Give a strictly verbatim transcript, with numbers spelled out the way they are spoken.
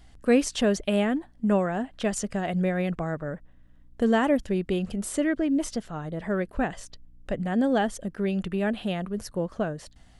Grace chose Anne, Nora, Jessica, and Marion Barber, the latter three being considerably mystified at her request, but nonetheless agreeing to be on hand when school closed.